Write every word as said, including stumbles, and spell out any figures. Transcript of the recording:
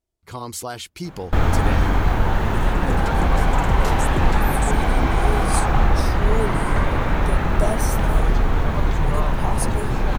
com slash people today. Truly the best thing possible.